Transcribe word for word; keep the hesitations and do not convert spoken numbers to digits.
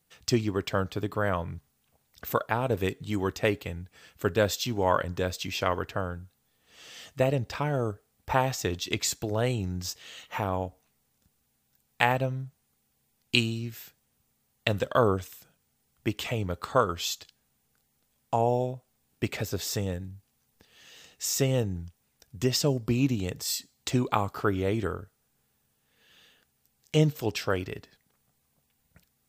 till you return to the ground. For out of it you were taken, for dust you are, and dust you shall return. That entire passage explains how Adam, Eve, and the earth became accursed, all because of sin. Sin, disobedience to our Creator, infiltrated